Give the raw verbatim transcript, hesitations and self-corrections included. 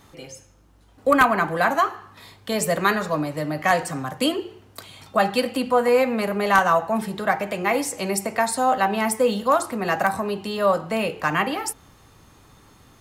Una buena pularda, que es de Hermanos Gómez del Mercado de Chamartín. Cualquier tipo de mermelada o confitura que tengáis, en este caso la mía es de higos, que me la trajo mi tío de Canarias.